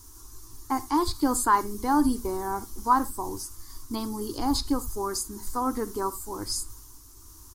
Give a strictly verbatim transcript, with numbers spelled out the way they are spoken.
At Ashgillside and Beldy there are waterfalls, namely Ashgill Force and Thordergill Force.